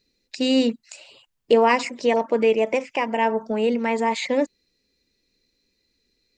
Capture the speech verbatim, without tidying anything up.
que eu acho que ela poderia até ficar brava com ele, mas a chance